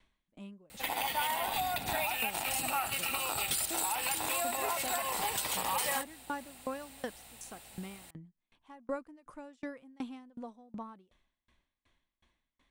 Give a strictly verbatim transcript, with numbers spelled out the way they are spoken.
anguish. Uttered by the royal lips of such a man, had broken the crozier in the hand of the whole body.